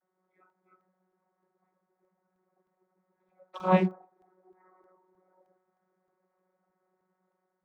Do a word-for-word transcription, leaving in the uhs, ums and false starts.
drei